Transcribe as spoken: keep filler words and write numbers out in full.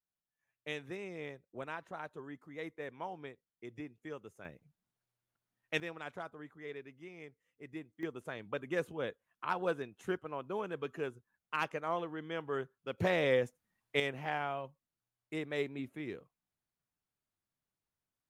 And then when I tried to recreate that moment, it didn't feel the same. And then when I tried to recreate it again, it didn't feel the same. But guess what? I wasn't tripping on doing it because I can only remember the past and how it made me feel.